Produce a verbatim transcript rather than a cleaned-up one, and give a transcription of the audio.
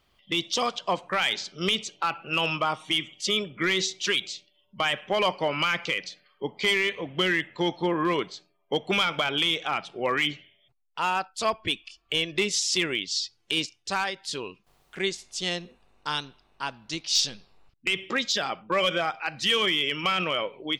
The Church of Christ meets at number fifteen Grace Street by Poloko Market, Okere Ogberi Koko Road, Okumagba Layout, Warri. Our topic in this series is titled Christian and Addiction. The preacher, Brother Adioye Emmanuel, will